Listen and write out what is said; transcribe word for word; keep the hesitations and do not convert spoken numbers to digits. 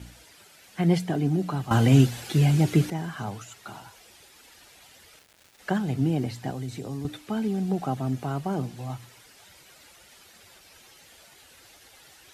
Hänestä oli mukavaa leikkiä ja pitää hauskaa. Kallen mielestä olisi ollut paljon mukavampaa valvoa.